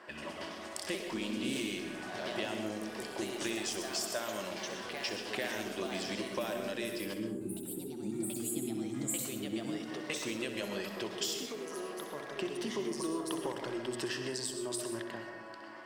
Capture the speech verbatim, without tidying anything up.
E quindi abbiamo compreso che stavano cercando di sviluppare una rete e quindi abbiamo detto e quindi abbiamo detto sì. Che tipo di prodotto porta l'industria cinese sul nostro mercato?